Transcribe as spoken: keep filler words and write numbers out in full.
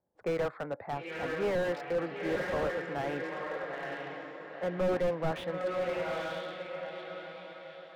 skater from the past ten years. It was beautiful. It was nice. And Moting Russians.